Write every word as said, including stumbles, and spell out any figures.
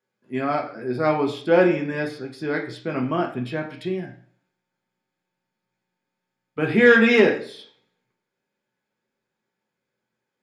You know, as I was studying this, I said I could spend a month in chapter ten. But here it is.